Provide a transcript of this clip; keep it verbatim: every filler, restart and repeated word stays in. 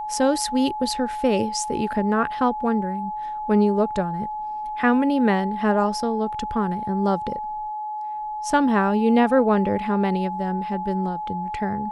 So sweet was her face that you could not help wondering, when you looked on it, how many men had also looked upon it and loved it. Somehow you never wondered how many of them had been loved in return.